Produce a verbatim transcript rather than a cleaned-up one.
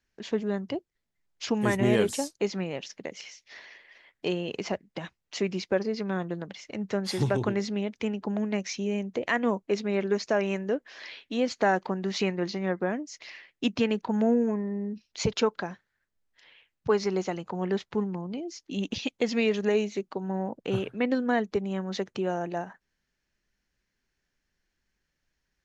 su ayudante, su mano derecha, Smithers. Smithers, gracias. Eh, esa, ya, soy disperso y se me van los nombres. Entonces va con Smithers, tiene como un accidente. Ah, no, Smithers lo está viendo y está conduciendo el señor Burns y tiene como un, se choca, pues se le salen como los pulmones y Smithers le dice como, eh, menos mal teníamos activada la,